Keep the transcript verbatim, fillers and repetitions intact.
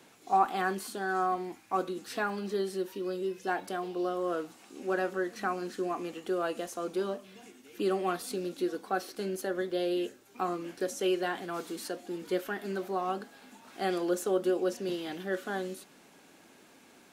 I'll answer them. I'll do challenges if you leave that down below of whatever challenge you want me to do. I guess I'll do it. If you don't want to see me do the questions every day, um, just say that and I'll do something different in the vlog. And Alyssa will do it with me and her friends.